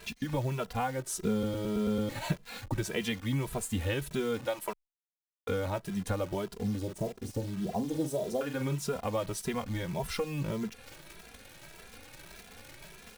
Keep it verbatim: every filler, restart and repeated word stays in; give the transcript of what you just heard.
über hundert Targets. Äh, gut, dass A J Green nur fast die Hälfte dann von äh, hatte, die Tyler Boyd umgesetzt hat, ist dann die andere Seite der Münze. Aber das Thema hatten wir im Off schon äh, mit